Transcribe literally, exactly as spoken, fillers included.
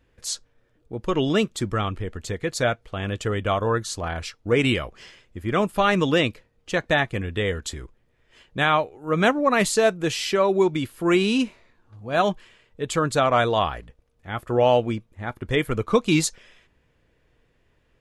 We'll put a link to Brown Paper Tickets at planetary.org slash radio. If you don't find the link, check back in a day or two. Now, remember when I said the show will be free? Well, it turns out I lied. After all, we have to pay for the cookies.